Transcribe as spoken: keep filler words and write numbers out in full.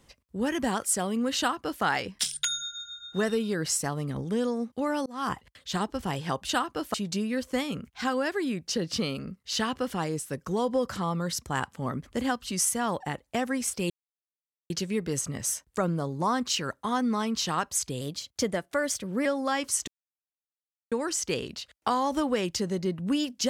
What about selling with Shopify? Whether you're selling a little or a lot, Shopify helps Shopify you do your thing, however you cha-ching. Shopify is the global commerce platform that helps you sell at every stage of your business. From the launch your online shop stage to the first real-life store stage, all the way to the did we just